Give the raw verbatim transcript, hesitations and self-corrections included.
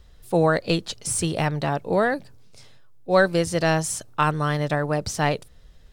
for h c m dot org or visit us online at our website,